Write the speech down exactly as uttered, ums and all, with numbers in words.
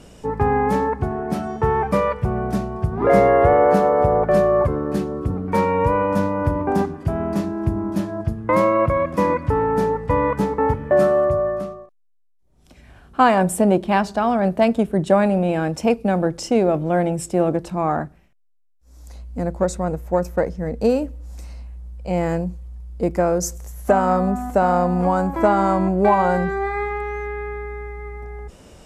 Hi, I'm Cindy Cashdollar, and thank you for joining me on tape number two of Learning Steel Guitar. And of course we're on the fourth fret here in E, and it goes thumb, thumb, one thumb, one.